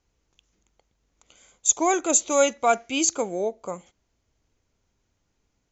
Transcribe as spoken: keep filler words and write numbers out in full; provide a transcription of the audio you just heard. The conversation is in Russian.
сколько стоит подписка в окко